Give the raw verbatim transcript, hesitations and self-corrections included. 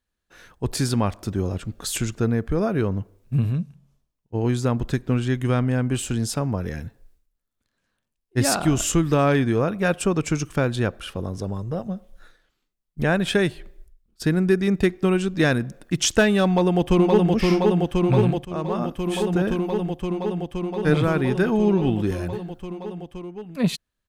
Otizm arttı diyorlar. Çünkü kız çocuklarına yapıyorlar ya onu. Hı hı. O yüzden bu teknolojiye güvenmeyen bir sürü insan var yani. Eski ya. Usul daha iyi diyorlar. Gerçi o da çocuk felci yapmış falan zamanda ama. Yani şey, senin dediğin teknoloji yani içten yanmalı motormalı motormalı motormalı motormalı motormalı motormalı motormalı motormalı Ferrari'de Uğur buldu yani. İşte